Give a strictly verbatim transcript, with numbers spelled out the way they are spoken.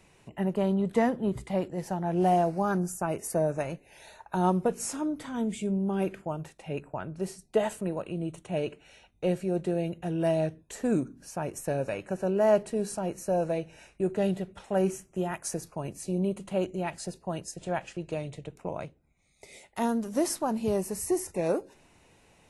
And again, you don't need to take this on a layer one site survey, um, but sometimes you might want to take one. This is definitely what you need to take if you're doing a layer two site survey, because a layer two site survey, you're going to place the access points. So you need to take the access points that you're actually going to deploy. And this one here is a Cisco.